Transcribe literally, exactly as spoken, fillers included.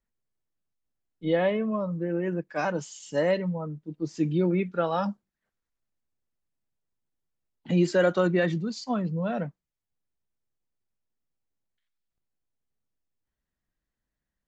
E aí, mano, beleza? Cara, sério, mano, tu conseguiu ir pra lá? E isso era a tua viagem dos sonhos, não era?